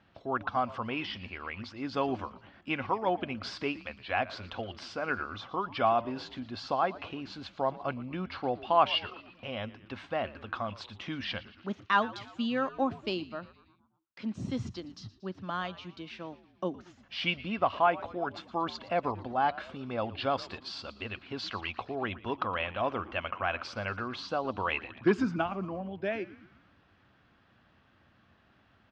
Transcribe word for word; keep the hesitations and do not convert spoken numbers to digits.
court confirmation hearings is over. In her opening statement, Jackson told senators her job is to decide cases from a neutral posture and defend the Constitution. Without fear or favor, consistent with my judicial oath. She'd be the High Court's first ever black female justice, a bit of history Cory Booker and other Democratic senators celebrated. This is not a normal day.